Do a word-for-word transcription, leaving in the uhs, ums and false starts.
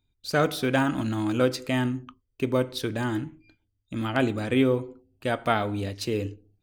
South Sudan onongo loc keken ki bot Sudan i mwaka alip aryo ki apar wiye acel.